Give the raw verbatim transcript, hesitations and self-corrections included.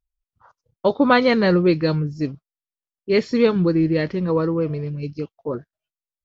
Okumanya Nalubega muzibu, yeesibye mu buliri ate nga waliwo emirimu egy'ekkola.